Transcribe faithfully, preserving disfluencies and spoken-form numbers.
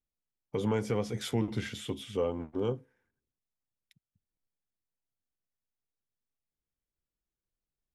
Also meinst ja was Exotisches sozusagen, ne?